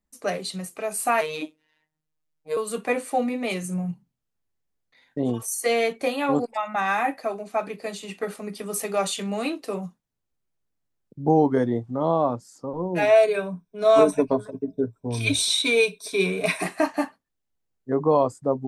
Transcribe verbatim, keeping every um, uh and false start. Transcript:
splash, mas pra sair eu uso perfume mesmo. Sim. Você tem Eu- alguma marca, algum fabricante de perfume que você goste muito? Bulgari. Nossa, ô, Sério? Nossa, doida pra fazer que perfume. chique! Eu gosto da